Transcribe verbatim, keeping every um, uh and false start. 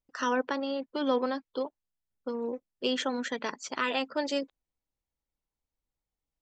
খাওয়ার পানি একটু লবণাক্ত। তো এই সমস্যাটা আছে। আর এখন যে